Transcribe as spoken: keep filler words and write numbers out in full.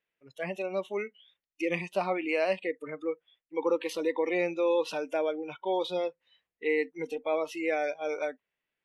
Cuando estás entrenando full, tienes estas habilidades que, por ejemplo, me acuerdo que salía corriendo, saltaba algunas cosas, eh, me trepaba así a, a, a